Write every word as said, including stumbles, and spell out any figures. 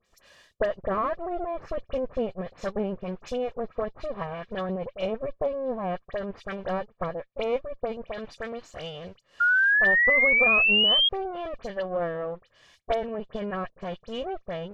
But godliness with contentment, so being content with what you have, knowing that everything you have comes from God the Father, everything comes from His hand. Uh, for we brought nothing into the world, and we cannot take anything